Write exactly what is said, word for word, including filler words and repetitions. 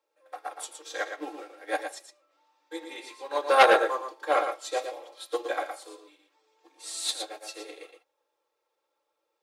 cazzo serve a nulla, ragazzi. Quindi si può notare da quanto cazzo sia forte sto cazzo di Whis, ragazzi.